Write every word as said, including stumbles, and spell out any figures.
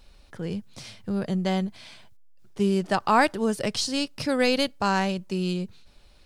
And then the the art was actually curated by the